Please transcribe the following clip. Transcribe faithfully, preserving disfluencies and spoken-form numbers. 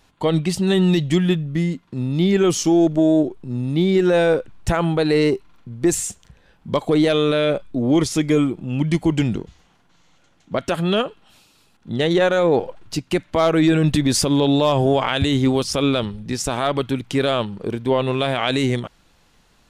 kon gis nañ ne jullit bi nii la sooboo nii la tàmbalee bés ba ko yàlla wërsëgal mu di ko dund ba tax na ña yaroo ci keppaaru yonent bi sallallahu alayhi wa sallam di sahabatul kiram ridwanullahi alayhim